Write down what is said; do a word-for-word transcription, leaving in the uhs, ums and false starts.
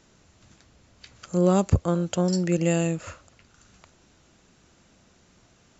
лаб антон беляев